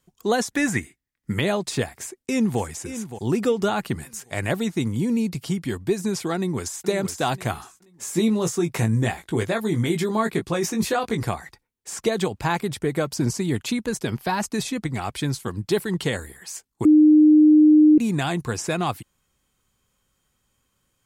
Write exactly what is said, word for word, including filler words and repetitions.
less busy. Mail checks, invoices, legal documents, and everything you need to keep your business running with Stamps dot com. Seamlessly connect with every major marketplace and shopping cart. Schedule package pickups and see your cheapest and fastest shipping options from different carriers. eighty-nine percent off.